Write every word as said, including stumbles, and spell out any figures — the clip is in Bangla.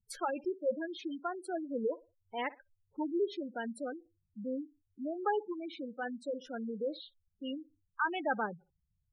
ছয়টি প্রধান শিল্পাঞ্চল হল এক হুগলি শিল্পাঞ্চল, দুই মুম্বাই পুনে শিল্পাঞ্চল সন্নিবেশ, তিন আমেদাবাদ।